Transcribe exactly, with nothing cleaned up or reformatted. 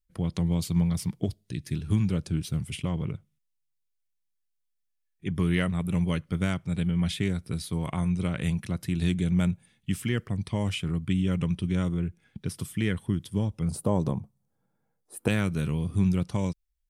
på att de var så många som åttio till hundra tusen förslavade. I början hade de varit beväpnade med machetes och andra enkla tillhyggen, men ju fler plantager och byar de tog över, desto fler skjutvapen stal de. Städer och hundratals